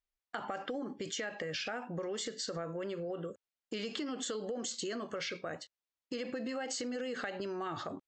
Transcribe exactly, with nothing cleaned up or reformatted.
а потом, печатая шаг, броситься в огонь и воду, или кинуться лбом в стену прошипать, или побивать семерых одним махом,